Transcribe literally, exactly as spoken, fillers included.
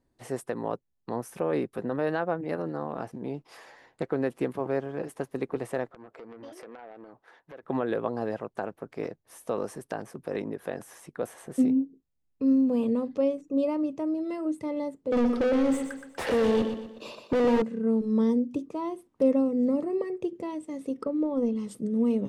es este mo- monstruo y pues no me daba miedo, ¿no? A mí ya con el tiempo ver estas películas era como que me emocionaba, ¿no? Ver cómo le van a derrotar porque pues, todos están súper indefensos y cosas así. Mm, mm, Bueno, pues mira, a mí también me gustan las películas eh, bueno, románticas, pero no románticas así como de las nuevas.